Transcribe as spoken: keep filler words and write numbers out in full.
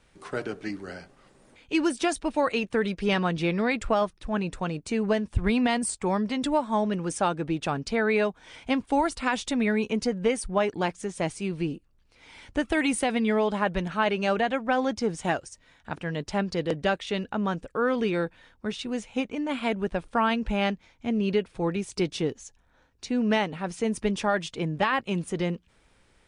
Incredibly rare. It was just before eight thirty p m on January twelfth, twenty twenty-two, when three men stormed into a home in Wasaga Beach, Ontario, and forced Hashtamiri into this white Lexus S U V. The thirty-seven-year-old had been hiding out at a relative's house after an attempted abduction a month earlier, where she was hit in the head with a frying pan and needed forty stitches. Two men have since been charged in that incident.